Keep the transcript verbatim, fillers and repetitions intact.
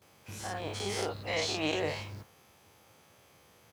อันนี้ที่สุดในชีวิตเลย